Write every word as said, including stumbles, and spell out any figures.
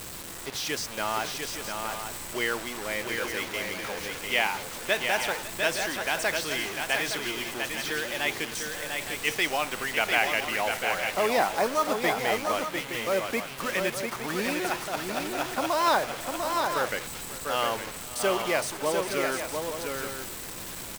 It's just not, it's just not where we landed as a gaming culture. Yeah, that, yeah, that's right. That's, that's true. Right. That's actually that's that is a really cool feature, and I could, and I could, if they wanted to bring that back, I'd be all for it. Oh yeah, I love a big main button. A big, and it's green. Come on, come on. Perfect. Um, so yes, well observed. Well observed.